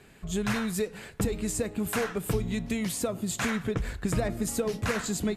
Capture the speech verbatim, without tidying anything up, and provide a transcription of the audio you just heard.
You lose it. Take a second thought before you do something stupid, cause life is so precious. Make